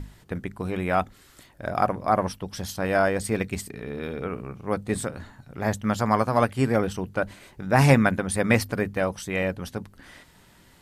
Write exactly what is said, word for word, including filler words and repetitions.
sitten pikkuhiljaa arvostuksessa ja, ja sielläkin ruvettiin lähestymään samalla tavalla kirjallisuutta, vähemmän tämmöisiä mestariteoksia ja tämmöistä